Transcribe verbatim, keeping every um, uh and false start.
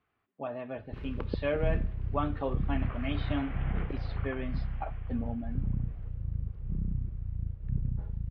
Whatever the thing observed, one could find a connection with this experience at the moment.